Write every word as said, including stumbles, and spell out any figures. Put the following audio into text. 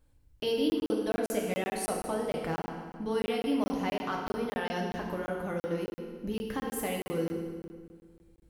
এদিন সুন্দৰ চেহেৰাৰ চফল ডেকা বৈৰাগী মধাই আতৈ নাৰায়ণ ঠাকুৰৰ ঘৰলৈ ভিক্ষা বিচাৰি গল।